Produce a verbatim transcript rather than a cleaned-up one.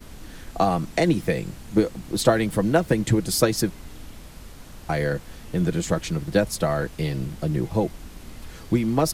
Um, anything, starting from nothing to a decisive fire in the destruction of the Death Star in A New Hope. We must